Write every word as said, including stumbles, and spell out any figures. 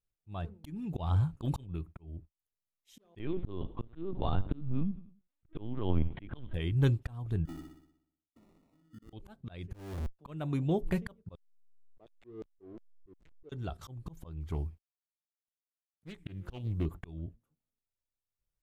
mà chứng quả cũng không được trụ. Tiểu thừa có tứ quả tứ hướng, trụ rồi thì không thể nâng cao lên. Bồ Tát Đại Thừa có năm mươi mốt cái cấp bậc, nên là không có phần rồi, nhất định không được trụ.